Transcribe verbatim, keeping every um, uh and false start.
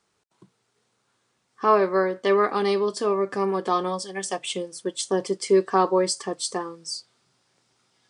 However, they were unable to overcome O'Donnell's interceptions, which led to two Cowboys touchdowns.